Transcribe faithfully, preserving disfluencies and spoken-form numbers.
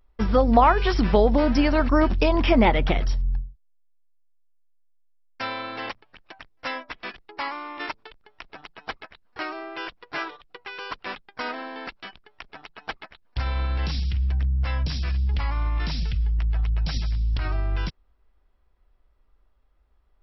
The largest Volvo dealer group in Connecticut.